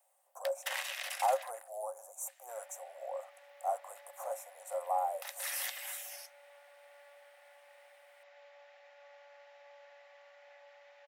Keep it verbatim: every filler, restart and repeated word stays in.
Depression. Our Great War is a spiritual war. Our Great Depression is our lives.